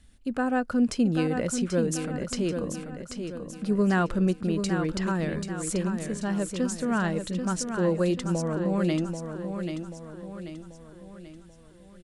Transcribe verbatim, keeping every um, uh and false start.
Ibarra continued Ibarra as he rose from the table. You will now permit me to retire, since as I have just arrived and must go away tomorrow morning.